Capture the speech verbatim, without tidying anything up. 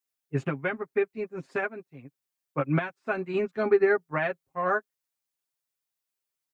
It's November fifteenth and seventeenth, but Mats Sundin's going to be there, Brad Park,